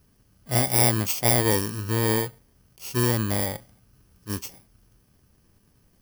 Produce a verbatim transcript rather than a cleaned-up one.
I am sorry, your trauma. Okay.